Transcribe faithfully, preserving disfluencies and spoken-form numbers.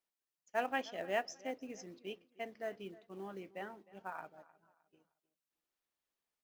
Zahlreiche Erwerbstätige sind Weghändler, die in Thonon-les-Bains ihrer Arbeit nachgehen.